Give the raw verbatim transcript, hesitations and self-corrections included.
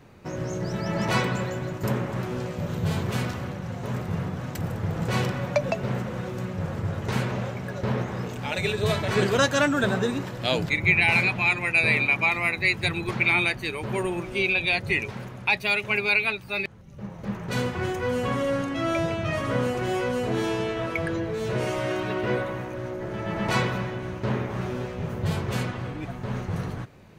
Cricket ఆడంగా పాల్పడ్డది ఇలా పాల్పడితే ఇద్దరు ముగ్గురు పిల్లలు వచ్చారు ఒక్కడు ఉరికి ఇళ్ళకి వచ్చాడు ఆ చివరికి పడి వరకు కలుస్తుంది.